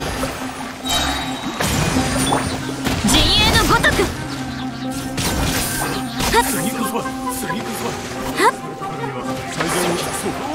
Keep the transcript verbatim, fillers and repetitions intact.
陣営のごとく。はっ次こそは次こそははっ最善を